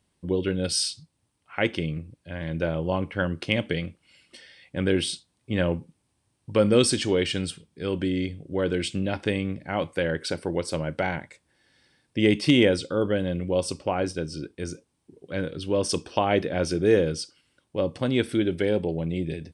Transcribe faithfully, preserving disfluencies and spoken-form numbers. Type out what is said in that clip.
wilderness hiking and uh, long-term camping. And there's, you know, but in those situations, it'll be where there's nothing out there except for what's on my back. The AT, as urban and well supplied as is, as well supplied as it is, will have plenty of food available when needed.